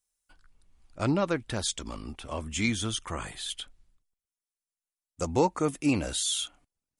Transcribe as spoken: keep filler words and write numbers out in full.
Another Testament of Jesus Christ. The Book of Enos.